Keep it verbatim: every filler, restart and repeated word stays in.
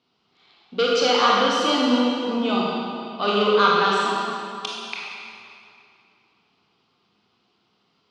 Bece adosie nu nyo oyo ablasan.